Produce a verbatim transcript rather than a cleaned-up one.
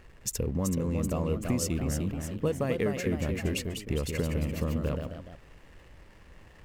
It's a one million dollar pre-seed round led by Airtree Ventures, the Australian firm Bell.